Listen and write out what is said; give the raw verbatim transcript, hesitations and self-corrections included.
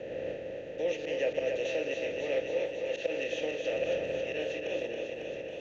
bost mila bat esaldi sekulako esaldi sorta bat idatziko dugu.